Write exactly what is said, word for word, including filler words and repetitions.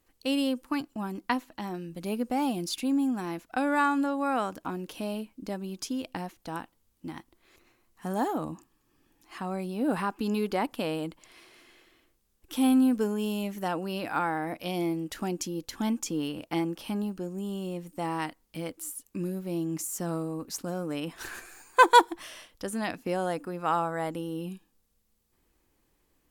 eighty-eight point one F M Bodega Bay and streaming live around the world on K W T F dot net. Hello, how are you? Happy new decade. Can you believe that we are in twenty twenty, and can you believe that it's moving so slowly? Doesn't it feel like we've already